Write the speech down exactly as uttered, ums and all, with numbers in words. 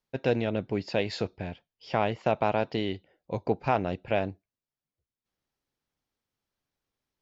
Y dynion yn bwyta eu swper, llaeth a bara du, o gwpanau pren.